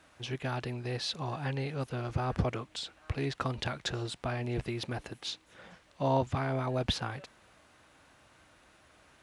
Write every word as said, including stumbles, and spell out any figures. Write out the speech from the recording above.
regarding this or any other of our products, please contact us by any of these methods or via our website.